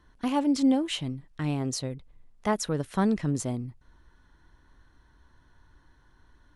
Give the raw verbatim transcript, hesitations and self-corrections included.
"I haven't a notion," I answered. "That's where the fun comes in."